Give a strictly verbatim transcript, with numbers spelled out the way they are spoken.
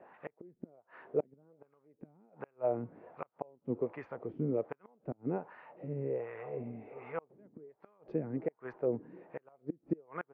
E questa è la grande novità del rapporto con chi sta costruendo la pedemontana, e, e oltre a questo c'è anche questa elargizione,